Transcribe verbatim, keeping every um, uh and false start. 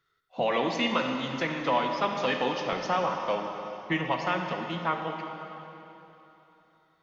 何老師問現正在深水埗長沙灣道勸學生早啲返屋